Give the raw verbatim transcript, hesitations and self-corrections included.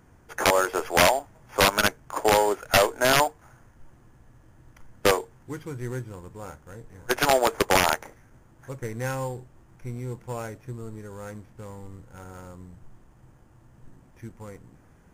colors as well. So I'm going to close out now. So which was the original, the black, right? Yeah. Original was the black. Okay, now can you apply two millimeter rhinestone um, two point